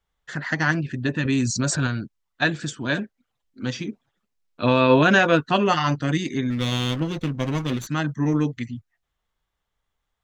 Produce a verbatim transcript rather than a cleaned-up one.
اخر حاجه عندي في الداتابيز مثلا ألف سؤال. ماشي. آه، وانا بطلع عن طريق ال- لغه البرمجه اللي اسمها البرولوج دي.